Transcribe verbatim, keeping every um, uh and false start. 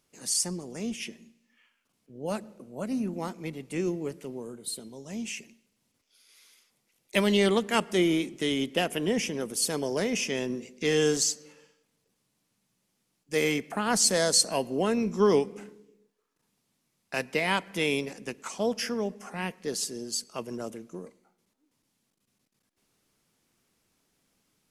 Assimilation. What, what do you want me to do with the word assimilation? And when you look up the, the definition of assimilation, is the process of one group adapting the cultural practices of another group.